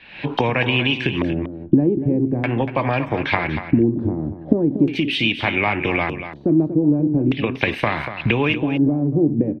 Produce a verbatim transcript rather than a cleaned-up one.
กรณีนี้ขึ้นมาในแผนการงบประมาณของฐานมูลค่าห้อยเจ็ดสิบสี่พันล้านดอลลาร์สำหรับโรงงานผลิตรถไฟฟ้าโดยการวางรูปแบบ